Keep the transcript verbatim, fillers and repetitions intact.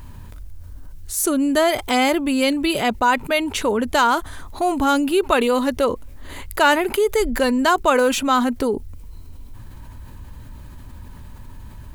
સુંદર Airbnb apartment છોડતા હું ભાંગી પડ્યો હતો કારણ કે તે ગંદા પડોશમાં હતું.